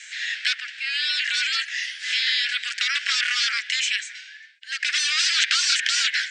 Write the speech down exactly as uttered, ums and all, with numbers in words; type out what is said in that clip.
del por qué es raro eh, reportarlo para Rodas Noticias. Lo que me gustó es que